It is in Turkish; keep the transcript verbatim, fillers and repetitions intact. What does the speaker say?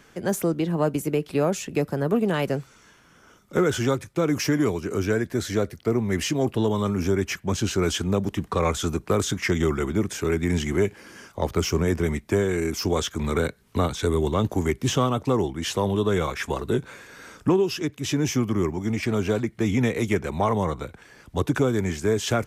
Nasıl bir hava bizi bekliyor? Gökhan Abur, günaydın. Evet, sıcaklıklar yükseliyor. Özellikle sıcaklıkların mevsim ortalamalarının üzerine çıkması sırasında bu tip kararsızlıklar sıkça görülebilir. Söylediğiniz gibi hafta sonu Edremit'te su baskınlarına sebep olan kuvvetli sağanaklar oldu. İstanbul'da da yağış vardı. Lodos etkisini sürdürüyor. Bugün için özellikle yine Ege'de, Marmara'da, Batı Karadeniz'de sert